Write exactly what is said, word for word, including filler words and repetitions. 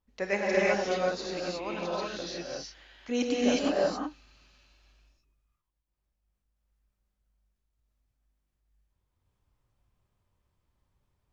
te dejas llevar sus equipos, sus críticas, ¿no?